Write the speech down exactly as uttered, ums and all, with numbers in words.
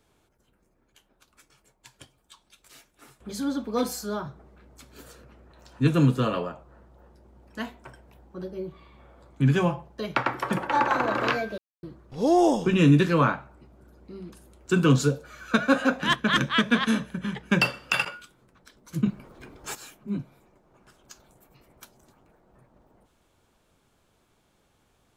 你是不是不够吃啊？你怎么知道老板？来，我都给你。你的给我？对。爸爸，我的也给你。哦。闺女，你的给我。嗯。真懂事。嗯。